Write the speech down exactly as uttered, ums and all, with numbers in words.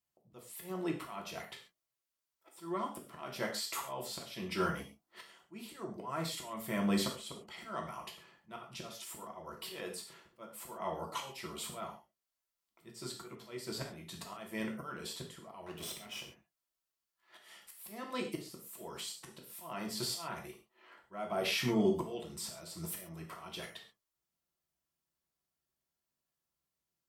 the family project. Throughout the project's twelve-session journey, we hear why strong families are so paramount, not just for our kids, but for our culture as well. It's as good a place as any to dive in earnest into our discussion. Family is the force that defines society, Rabbi Shmuel Golden says in The Family Project.